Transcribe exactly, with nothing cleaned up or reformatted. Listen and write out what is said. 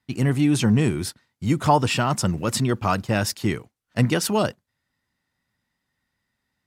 interviews, or news, you call the shots on what's in your podcast queue. And guess what?